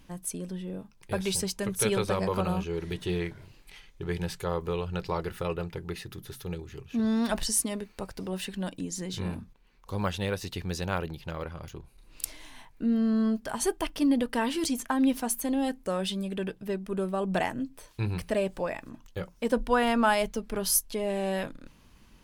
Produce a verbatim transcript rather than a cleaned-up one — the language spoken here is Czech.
cíl, že jo. Pak jasně, když seš ten cíl, tak zábavná, jako no. že kdyby ti, kdybych dneska byl hned Lagerfeldem, tak bych si tu cestu neužil. Že? Mm, a přesně by pak to bylo všechno easy, že jo. Mm. Koho máš nejradši těch mezinárodních návrhářů? Mm, to asi taky nedokážu říct, ale mě fascinuje to, že někdo vybudoval brand, mm-hmm. který je pojem. Jo. Je to pojem a je to prostě